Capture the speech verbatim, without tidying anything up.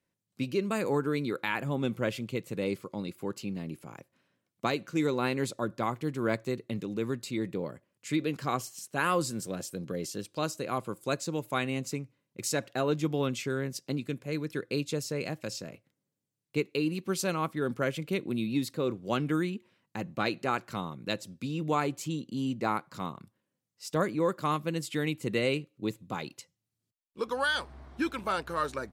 Begin by ordering your at-home impression kit today for only fourteen ninety-five dollars. Byte Clear aligners are doctor-directed and delivered to your door. Treatment costs thousands less than braces, plus they offer flexible financing, accept eligible insurance, and you can pay with your H S A F S A. Get eighty percent off your impression kit when you use code WONDERY at byte dot com. That's B Y T E dot com. Start your confidence journey today with Byte. Look around. You can find cars like